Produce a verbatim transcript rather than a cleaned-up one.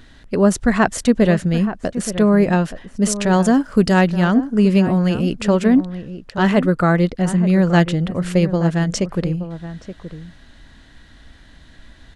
It was perhaps stupid of me, but the story of Mistrelda, who died young, leaving only eight children, I had regarded as a mere legend or fable of antiquity.